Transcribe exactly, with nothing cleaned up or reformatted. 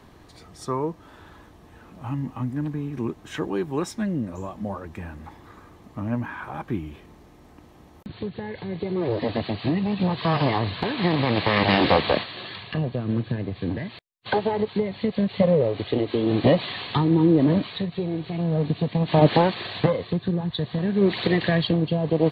So I'm, I'm going to be shortwave listening a lot more again. I'm happy. To start our demo, alacağım makalesinde özellikle FETÖ terör örgütüne değindi. Almanya'nın Türkiye'nin terör örgütü P K K ve Fethullahçı terör örgütüne karşı mücadele